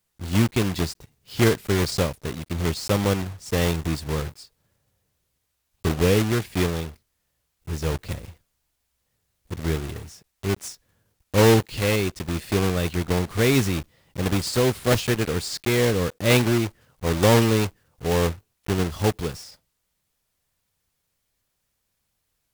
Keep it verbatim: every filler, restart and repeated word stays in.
you can just hear it for yourself, that you can hear someone saying these words. The way you're feeling is okay. It really is. It's okay to be feeling like you're going crazy and to be so frustrated or scared or angry or lonely or feeling hopeless.